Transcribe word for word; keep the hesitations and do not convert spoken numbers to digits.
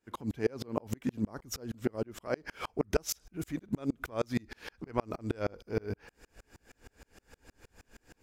kommt her, sondern auch wirklich ein Markenzeichen für Radio Frei. Und das findet man quasi, wenn man an der äh,